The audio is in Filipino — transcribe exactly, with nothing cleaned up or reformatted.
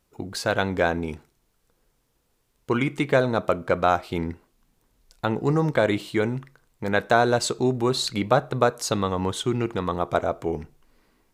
ug sarangani. Political nga pagkabahin. Ang unom ka rehiyon nga natala sa ubos gibat-bat sa mga mosunod nga mga parapo.